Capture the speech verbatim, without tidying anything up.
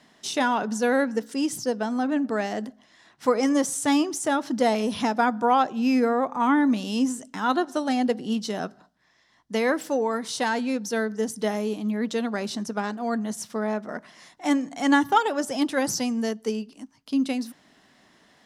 shall observe the feast of unleavened bread, for in the same self day have I brought your armies out of the land of Egypt. Therefore shall you observe this day in your generations by an ordinance forever. And and I thought it was interesting that the King James